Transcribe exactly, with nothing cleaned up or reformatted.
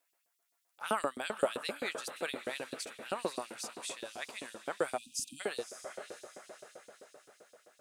I don't remember. I think we were just putting random instrumentals on or some shit. I can't even remember how it started.